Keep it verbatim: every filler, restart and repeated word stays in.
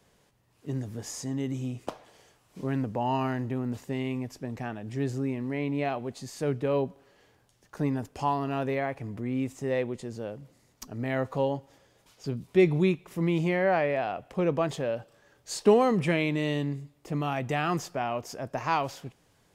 in the vicinity. We're in the barn doing the thing. It's been kind of drizzly and rainy out, which is so dope. To clean the pollen out of the air. I can breathe today, which is a, a miracle. It's a big week for me here. I uh, put a bunch of storm drain in to my downspouts at the house.